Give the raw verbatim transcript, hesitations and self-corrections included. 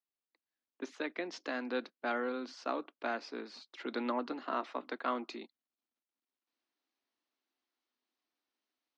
The Second Standard Parallel South passes through the northern half of the county.